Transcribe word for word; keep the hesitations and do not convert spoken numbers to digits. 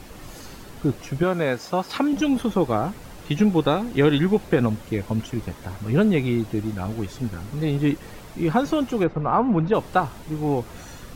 그 주변에서 삼중 수소가 기준보다 십칠 배 넘게 검출이 됐다. 뭐 이런 얘기들이 나오고 있습니다. 근데 이제 이 한수원 쪽에서는 아무 문제 없다. 그리고